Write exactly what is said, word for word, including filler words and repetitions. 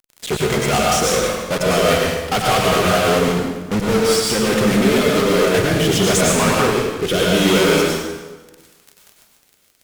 specific stuff. So that's why like I've talked about how when folks generally come to me, like, I think you should invest in the market, which I view as